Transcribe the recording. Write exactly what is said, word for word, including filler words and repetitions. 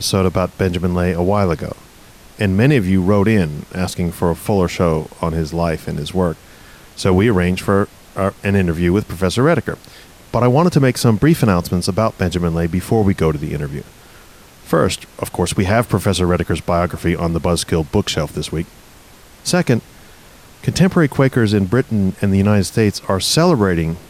episode about Benjamin Lay a while ago, and many of you wrote in asking for a fuller show on his life and his work, so we arranged for our, an interview with Professor Rediker. But I wanted to make some brief announcements about Benjamin Lay before we go to the interview. First, of course, we have Professor Rediker's biography on the Buzzkill bookshelf this week. Second, contemporary Quakers in Britain and the United States are celebrating